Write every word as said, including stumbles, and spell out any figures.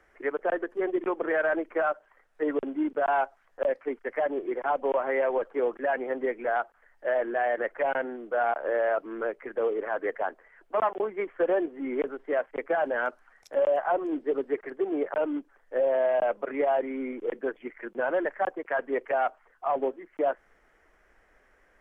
کتێبەکانی بەتیان دێتەوە بڕیارانی کە پەیوەندی بە کەیسەکانی ئیرهابەوە هەیە و تێوەگلانی هەندێک لە لایەنەکان بە کردەوە ئیرهابیەکان. بەڵام ئەوەی سەرنجی هێز سیاسیەکانە ئەم جێبەجێکردنی ئەم بڕیاری دەستگیرکردنانە لە کاتێکا دێکە ئاڵۆزی سیاسی